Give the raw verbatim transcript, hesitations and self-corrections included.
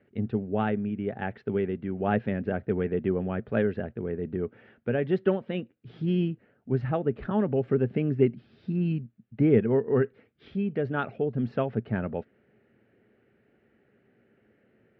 into why media acts the way they do, why fans act the way they do, and why players act the way they do. But I just don't think he was held accountable for the things that he did, or, or he does not hold himself accountable.